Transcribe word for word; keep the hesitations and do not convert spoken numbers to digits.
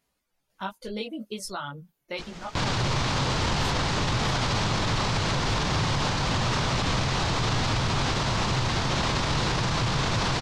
After leaving Islam, they did not